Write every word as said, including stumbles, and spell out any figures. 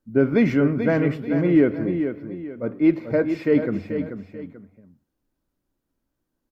The vision vanished immediately, but it had shaken him.